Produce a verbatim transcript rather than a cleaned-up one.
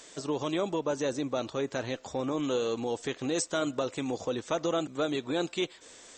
از روحانیان با بعضی از این بندهای طرح قانون موافق نیستند، بلکه مخالفت دارند و میگویند که